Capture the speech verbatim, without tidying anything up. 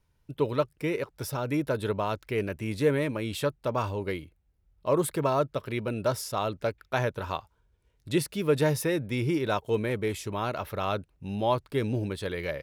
تغلق کے اقتصادی تجربات کے نتیجے میں معیشت تباہ ہو گئی اور اس کے بعد تقریباً دس سال تک قحط رہا، جس کی وجہ سے دیہی علاقوں میں بے شمار افراد موت کے منہ میں چلے گئے۔